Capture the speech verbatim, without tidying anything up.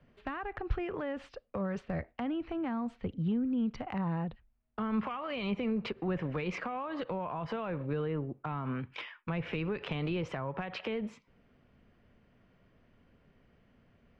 that a complete list, or is there anything else that you need to add? Um, probably anything to, with race cars, or also I really, um, my favorite candy is Sour Patch Kids.